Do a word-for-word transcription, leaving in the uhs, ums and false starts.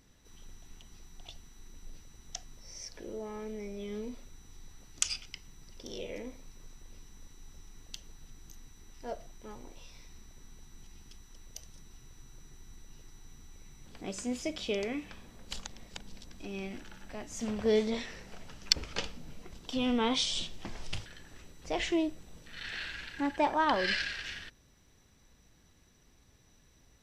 Screw on the new gear. Oh, wrong way. Nice and secure. And got some good gear mesh. It's actually not that loud.